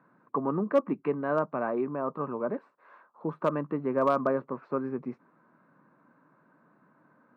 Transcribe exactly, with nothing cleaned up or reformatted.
como nunca apliqué nada para irme a otros lugares, justamente llegaban varios profesores de